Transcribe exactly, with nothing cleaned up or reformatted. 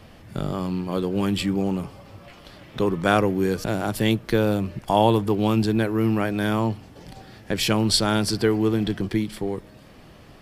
um, are the ones you want to go to battle with. Uh, I think uh, all of the ones in that room right now have shown signs that they're willing to compete for it.